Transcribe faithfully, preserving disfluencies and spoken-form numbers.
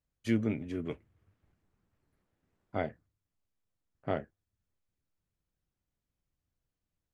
十分、十分。はい。はい。